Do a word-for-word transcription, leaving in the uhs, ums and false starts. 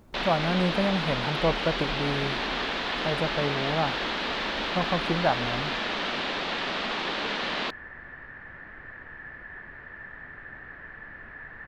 ก่อนหน้านี้ก็ยังเห็นทำตัวปกติดีใครจะไปรู้ล่ะเพราะเขาคิดแบบนั้น